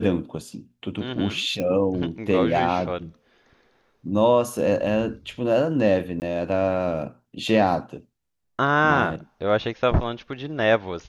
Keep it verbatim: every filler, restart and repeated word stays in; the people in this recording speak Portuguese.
branco, assim. Tudo, o Uhum. chão, o Igual Juiz de Fora. telhado. Nossa, é- era, tipo, não era neve, né? Era geada. Ah, Mas, eu achei que você tava falando tipo de névoa,